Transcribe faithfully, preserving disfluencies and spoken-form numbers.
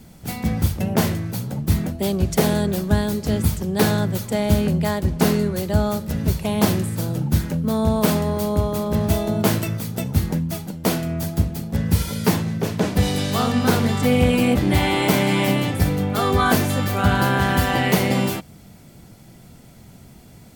Then you turn around just another day and gotta do it all again some more. What mama did next, oh what a surprise.